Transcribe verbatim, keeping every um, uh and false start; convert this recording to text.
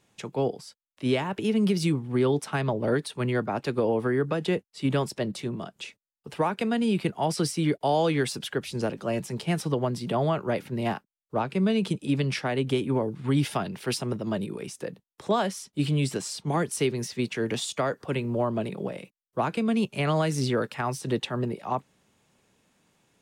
goals. The app even gives you real-time alerts when you're about to go over your budget so you don't spend too much. With Rocket Money, you can also see all your subscriptions at a glance and cancel the ones you don't want right from the app. Rocket Money can even try to get you a refund for some of the money wasted. Plus, you can use the Smart Savings feature to start putting more money away. Rocket Money analyzes your accounts to determine the op-